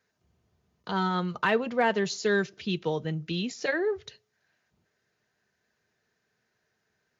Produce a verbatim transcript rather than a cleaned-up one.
Um, I would rather serve people than be served.